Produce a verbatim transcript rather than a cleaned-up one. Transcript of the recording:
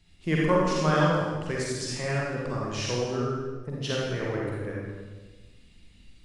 He approached my uncle, placed his hand upon his shoulder, and gently awakened him.